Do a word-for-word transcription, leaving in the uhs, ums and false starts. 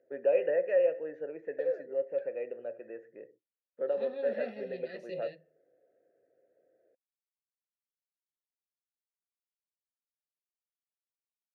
कोई गाइड है क्या या कोई सर्विस एजेंसी जो अच्छा सा गाइड बना के दे सके? थोड़ा बहुत पैसा देने में कोई था?